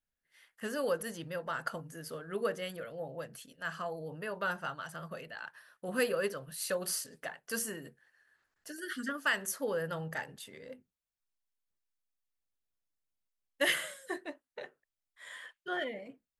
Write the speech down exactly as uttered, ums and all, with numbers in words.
可是我自己没有办法控制说，如果今天有人问我问题，那好，我没有办法马上回答，我会有一种羞耻感，就是就是好像犯错的那种感觉。对，